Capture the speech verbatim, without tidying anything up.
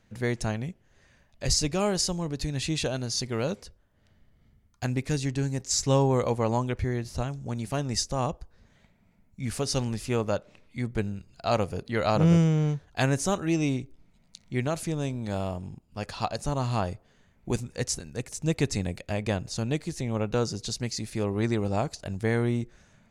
very tiny. A cigar is somewhere between a shisha and a cigarette. And because you're doing it slower over a longer period of time, when you finally stop, you f- suddenly feel that you've been out of it. You're out of mm. it. And it's not really, you're not feeling um, like, high, it's not a high. With it's it's nicotine ag- again. So nicotine, what it does is just makes you feel really relaxed and very